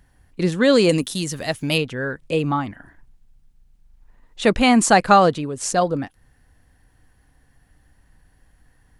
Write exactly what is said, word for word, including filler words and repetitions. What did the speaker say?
It is really in the keys of F major, A minor. Chopin's psychology was seldom